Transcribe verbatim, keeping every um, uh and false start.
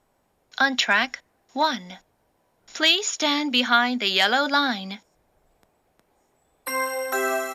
On track one, please stand behind the yellow line.